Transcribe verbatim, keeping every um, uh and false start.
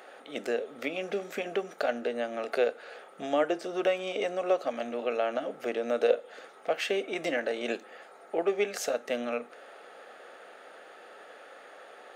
ഇത് വീണ്ടും വീണ്ടും കണ്ട് ഞങ്ങൾക്ക് മടുത്തു തുടങ്ങി എന്നുള്ള കമൻറ്റുകളാണ് വരുന്നത്. പക്ഷേ ഇതിനിടയിൽ ഒടുവിൽ സത്യങ്ങൾ